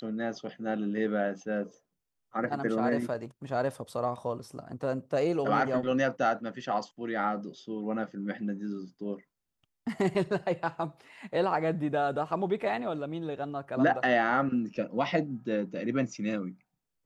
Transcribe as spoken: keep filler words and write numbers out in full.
والناس واحنا للهبة بقى اساس. عارف انا انت مش الاغنية دي؟ عارفها دي، مش عارفها بصراحة خالص. لا انت انت ايه طب الاغنية دي عارف او؟ الاغنية بتاعت ما فيش عصفور يعاد قصور وانا في المحنة دي دكتور؟ لا يا عم، ايه الحاجات دي؟ ده ده حمو بيكا يعني ولا مين اللي غنى الكلام لا ده؟ يا عم، كان واحد آه، تقريبا سيناوي.